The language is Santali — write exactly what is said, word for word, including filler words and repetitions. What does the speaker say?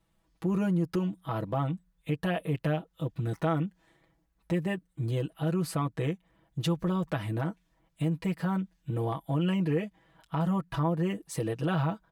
ᱯᱩᱨᱟᱹ ᱧᱩᱛᱩᱢ ᱟᱨᱵᱟᱝ ᱮᱴᱟᱜ ᱮᱴᱟᱜ ᱟᱹᱯᱱᱟᱹᱛᱟᱱ ᱛᱮᱛᱮᱫ ᱧᱮᱞ ᱟᱹᱨᱩ ᱥᱟᱣᱛᱮ ᱡᱚᱯᱲᱟᱣ ᱛᱟᱦᱮᱱᱟ, ᱮᱱᱛᱮᱠᱷᱟᱱ ᱱᱚᱣᱟ ᱚᱱᱞᱟᱭᱤᱱ ᱨᱮ ᱟᱨᱦᱚᱸ ᱴᱷᱟᱣ ᱨᱮ ᱥᱮᱞᱮᱫ ᱞᱟᱦᱟ